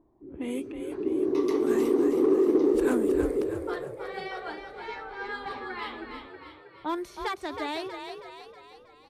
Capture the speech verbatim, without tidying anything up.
Make me on Saturday.